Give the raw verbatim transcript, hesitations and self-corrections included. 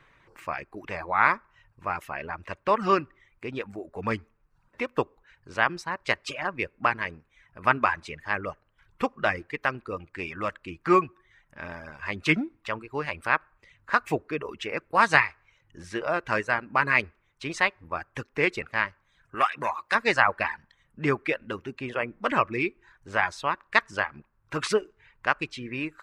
phải cụ thể hóa và phải làm thật tốt hơn cái nhiệm vụ của mình. Tiếp tục giám sát chặt chẽ việc ban hành văn bản triển khai luật, thúc đẩy cái tăng cường kỷ luật kỷ cương à, hành chính trong cái khối hành pháp, khắc phục cái độ trễ quá dài giữa thời gian ban hành chính sách và thực tế triển khai, loại bỏ các cái rào cản, điều kiện đầu tư kinh doanh bất hợp lý, rà soát cắt giảm thực sự các cái chi phí